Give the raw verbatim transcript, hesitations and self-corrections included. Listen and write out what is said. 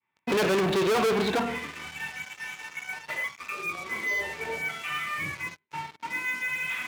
என்ன பண்ணி பிடிச்சிருக்கோம், போய் பிடிச்சிட்டோம்.